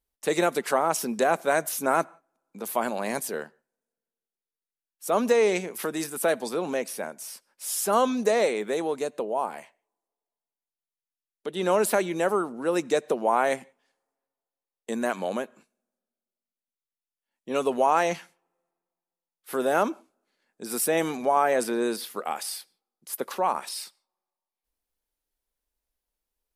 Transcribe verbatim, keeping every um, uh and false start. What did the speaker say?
Taking up the cross and death, that's not the final answer. Someday, for these disciples, it'll make sense. Someday, they will get the why. But do you notice how you never really get the why in that moment? You know, the why for them is the same why as it is for us. It's the cross.